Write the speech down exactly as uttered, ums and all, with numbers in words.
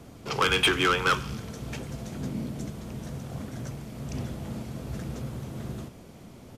when interviewing them?